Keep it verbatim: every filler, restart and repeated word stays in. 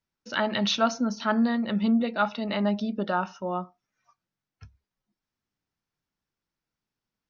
ein entschlossenes Handeln im Hinblick auf den Energiebedarf vor.